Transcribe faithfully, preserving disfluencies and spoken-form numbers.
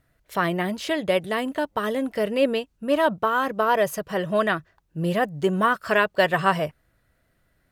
Financial deadline का पालन करने में मेरा बार बार असफल होना मेरा दिमाग खराब कर रहा है।